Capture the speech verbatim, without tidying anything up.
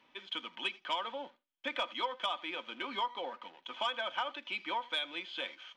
To the Bleak Carnival? Pick up your copy of the New York Oracle to find out how to keep your family safe.